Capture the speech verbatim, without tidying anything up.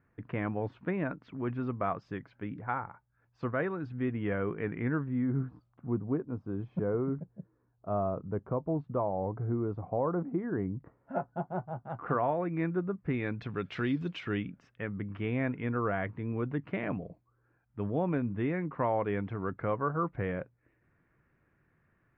the Campbell's fence, which is about six feet high. Surveillance video and interviews with witnesses showed uh, the couple's dog, who is hard of hearing, crawling into the pen to retrieve the treats and began interacting with the camel. The woman then crawled in to recover her pet